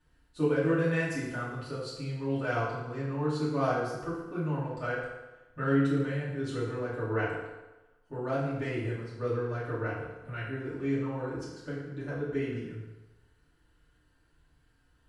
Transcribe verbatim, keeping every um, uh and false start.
So Edward and Nancy found themselves steamrolled out, and Leonora survives, the perfectly normal type, married to a man who is rather like a rabbit. For Rodney Bayham is rather like a rabbit, and I hear that Leonora is expected to have a baby in